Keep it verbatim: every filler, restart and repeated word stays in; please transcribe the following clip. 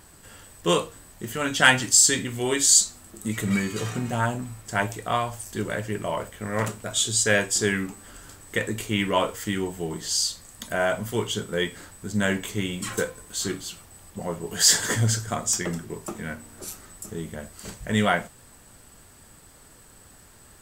But if you want to change it to suit your voice, you can move it up and down, take it off, do whatever you like. Alright, that's just there to get the key right for your voice. Uh, unfortunately, there's no key that suits my voice because I can't sing, but you know, there you go. Anyway.